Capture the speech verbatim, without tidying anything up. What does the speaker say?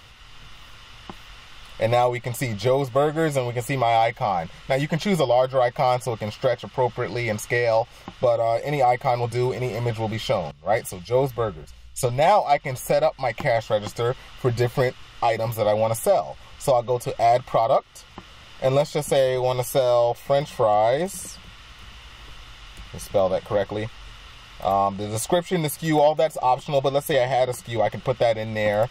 And now we can see Joe's Burgers and we can see my icon. Now you can choose a larger icon so it can stretch appropriately and scale, but uh, any icon will do, any image will be shown, right? So Joe's Burgers. So now I can set up my cash register for different items that I want to sell. So I'll go to add product, and let's just say I want to sell French fries. Let's spell that correctly. Um, the description, the S K U, all that's optional, but let's say I had a S K U, I can put that in there.